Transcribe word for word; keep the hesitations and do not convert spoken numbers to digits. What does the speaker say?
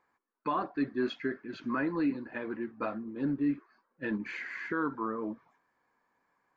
Bonthe district is mainly inhabited by Mende and Sherbro.